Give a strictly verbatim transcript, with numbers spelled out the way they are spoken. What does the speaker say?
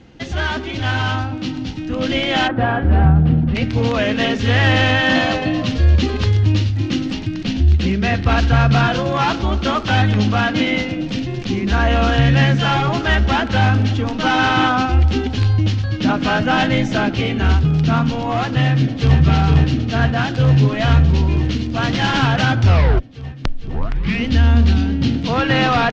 Sakina, tulia dada, nikueleze. Nimepata barua kutoka nyumbani inayoeleza umepata mchumba. Tafadhali Sakina, kamuone mchumba. Dada ndugu yangu, fanya haraka. Ole wa